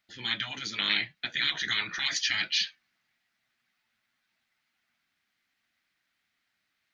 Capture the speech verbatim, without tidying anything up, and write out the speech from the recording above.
for my daughters and I at the Octagon Christchurch.